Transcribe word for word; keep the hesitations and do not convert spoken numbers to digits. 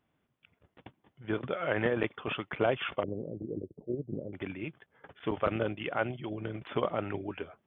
Wird eine elektrische Gleichspannung an die Elektroden angelegt, so wandern die Anionen zur Anode.